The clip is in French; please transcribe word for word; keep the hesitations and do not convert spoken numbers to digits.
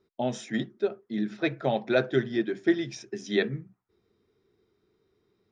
Ensuite, il fréquente l'atelier de Félix Ziem.